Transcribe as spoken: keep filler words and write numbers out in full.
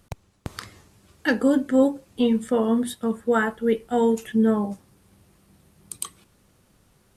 A good book informs of what we ought to know.